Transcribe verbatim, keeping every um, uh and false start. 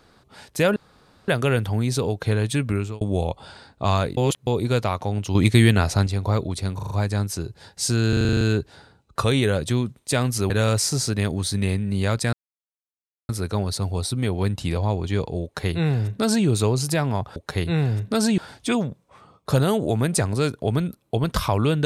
只要两个人同意是 OK 的。就比如说我啊，我、呃、一个打工族，一个月拿三千块、五千块这样子是可以了，就这样子的四十年、五十年，你要这样子跟我生活是没有问题的话，我就 OK。嗯，但是有时候是这样哦 ，OK。嗯，但是就可能我们讲这，我们我们讨论的